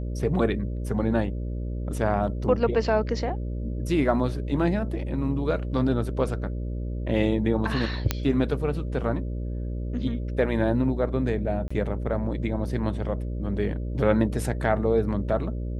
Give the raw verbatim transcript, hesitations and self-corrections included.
se mueren, se mueren ahí. O sea, tú, por lo pesado que sea. Sí, digamos, imagínate en un lugar donde no se pueda sacar. Eh, digamos, en el, si el metro fuera subterráneo y uh-huh. terminar en un lugar donde la tierra fuera muy, digamos, en Monserrate, donde realmente sacarlo, desmontarlo